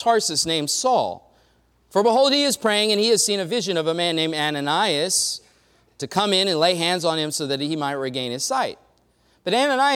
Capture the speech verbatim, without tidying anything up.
Tarsus named Saul. For behold, he is praying, and he has seen a vision of a man named Ananias to come in and lay hands on him so that he might regain his sight. But Ananias